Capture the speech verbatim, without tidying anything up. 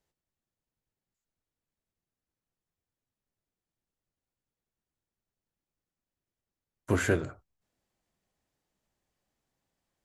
不是的。